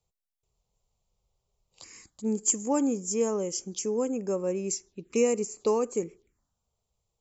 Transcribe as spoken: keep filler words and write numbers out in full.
ты ничего не делаешь ничего не говоришь и ты аристотель